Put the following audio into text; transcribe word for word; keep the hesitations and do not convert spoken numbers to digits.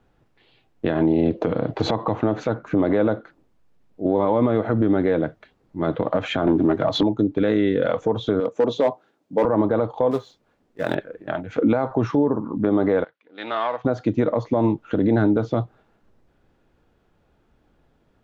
يعني ت- تثقف نفسك في مجالك و- وما يحب مجالك. ما توقفش عند مجال، اصل ممكن تلاقي فرصه فرصه بره مجالك خالص. يعني يعني ف- لها قشور بمجالك، لان انا اعرف ناس كتير اصلا خريجين هندسه